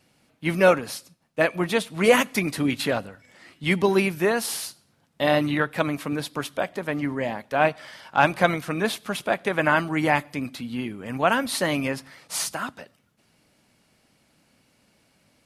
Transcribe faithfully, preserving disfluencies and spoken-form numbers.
You've noticed that we're just reacting to each other. You believe this, and you're coming from this perspective, and you react. I, I'm coming from this perspective, and I'm reacting to you. And what I'm saying is, stop it.